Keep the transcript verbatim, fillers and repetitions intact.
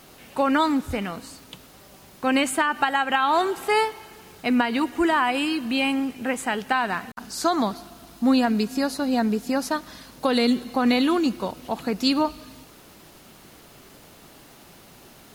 con óncenos, con esa palabra once en mayúscula ahí bien resaltada. Somos muy ambiciosos y ambiciosas con el, con el único objetivo